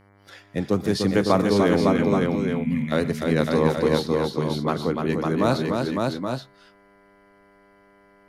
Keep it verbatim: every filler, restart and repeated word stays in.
Entonces, Entonces siempre parto de un, de un, de un, de un una vez definida todo, pues, todo, pues, el marco del proyecto y demás, demás, demás, demás.